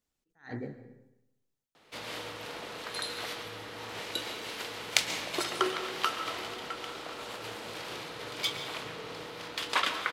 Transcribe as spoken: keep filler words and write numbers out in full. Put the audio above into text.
Itália.